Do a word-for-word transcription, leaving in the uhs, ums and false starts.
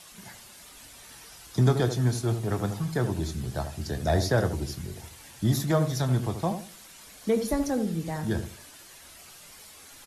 김덕기 아침 뉴스 여러분 함께하고 계십니다. 이제 날씨 알아보겠습니다. 이수경 기상 리포터. 네, 기상청입니다. 예.